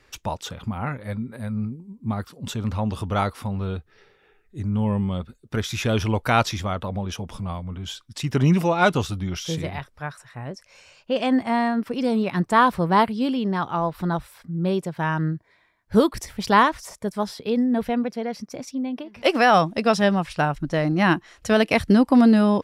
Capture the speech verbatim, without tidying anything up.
spat, zeg maar. En, en maakt ontzettend handig gebruik van de enorme prestigieuze locaties waar het allemaal is opgenomen. Dus het ziet er in ieder geval uit als de duurste serie. Het ziet er echt prachtig uit. Hey, en uh, voor iedereen hier aan tafel, waren jullie nou al vanaf meet af aan hooked, verslaafd? Dat was in november tweeduizend zestien, denk ik. Ik wel. Ik was helemaal verslaafd meteen, ja. Terwijl ik echt nul komma nul